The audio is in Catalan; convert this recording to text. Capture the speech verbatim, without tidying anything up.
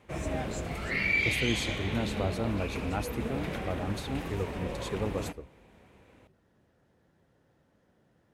Aquesta disciplina es basa en la gimnàstica, la dansa i la utilització del bastó.